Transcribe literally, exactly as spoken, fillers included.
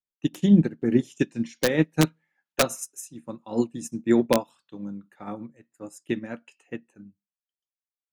Die Kinder berichteten später, dass sie von all diesen Beobachtungen kaum etwas gemerkt hätten.